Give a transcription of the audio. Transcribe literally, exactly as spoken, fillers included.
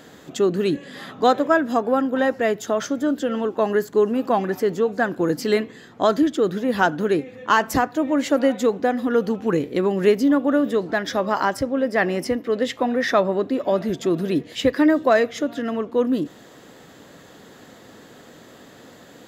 চৌধুরী। গতকাল ভগবানগোলায় প্রায় ছশো জন তৃণমূল কংগ্রেস কর্মী কংগ্রেসে যোগদান করেছিলেন অধীর চৌধুরীর হাত ধরে। আজ ছাত্র পরিষদের যোগদান হলো দুপুরে এবং রেজিনগরেও যোগদান সভা আছে বলে জানিয়েছেন প্রদেশ কংগ্রেস সভাপতি অধীর চৌধুরী। সেখানেও কয়েকশো তৃণমূল কর্মী